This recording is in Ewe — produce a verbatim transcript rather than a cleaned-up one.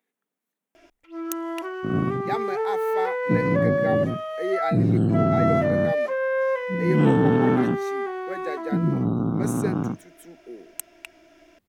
Yame afa le ŋkekea me eye alilikpo ayɔ xexea me eye wobɔbɔ ɖe tsi ƒe dzadzanu mesẽ tututu o.